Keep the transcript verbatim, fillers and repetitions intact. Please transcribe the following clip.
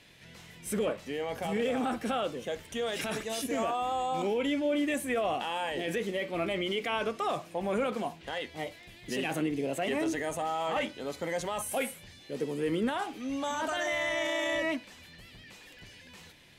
すごいデュエマカードデュエマカードひゃくきゅうまい使ってきますよ。もりもりですよ。はい、えー、ぜひねこのねミニカードと本物付録もはい、はい、一緒に遊んでみてくださいね。ゲットしてください。はい、よろしくお願いします。はい、ということでみんなまたねー。